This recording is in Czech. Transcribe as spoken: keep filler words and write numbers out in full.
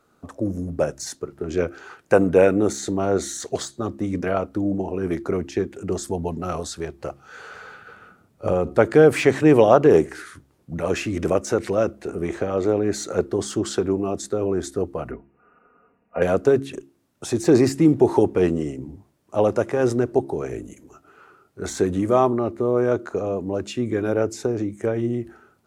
vůbec, protože ten den jsme z ostnatých drátů mohli vykročit do svobodného světa. Také všechny vlády dalších dvacet let vycházely z etosu sedmnáctého listopadu. A já teď sice s jistým pochopením, ale také s nepokojením se dívám na to, jak mladší generace říkají,